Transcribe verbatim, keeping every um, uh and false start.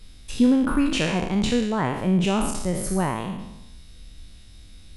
Human creature had entered life in just this way.